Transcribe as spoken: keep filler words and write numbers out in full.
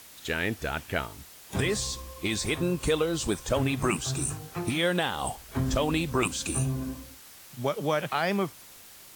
giant dot com. This is Hidden Killers with Tony Bruschi. Here now, Tony Bruschi. What what I'm